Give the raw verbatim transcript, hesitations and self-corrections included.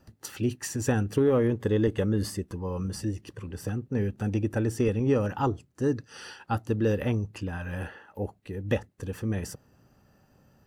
Netflix. Sen tror jag ju inte det är lika mysigt att vara musikproducent nu, utan digitalisering gör alltid att det blir enklare och bättre för mig.